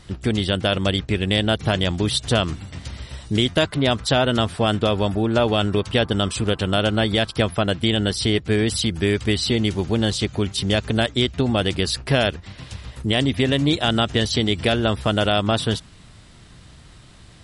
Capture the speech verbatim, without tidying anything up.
toy ny gendarmerie pirenena tany Ambositra. Mitaky ny ampitsarana amin'ny foandoavam-bola ho an'ireo mpiadana amin'ny soratra anarana hiatrika amin'ny fanadinana C E P E sy B E P C ny vovonana sekoly tsy miakina eto Madagasikara. Ny any ivelany anampy an'i Senegal amin'ny fanaraha-maso